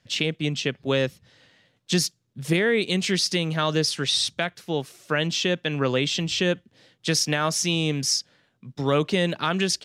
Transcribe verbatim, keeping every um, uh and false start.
championship with. Just very interesting how this respectful friendship and relationship just now seems broken. I'm just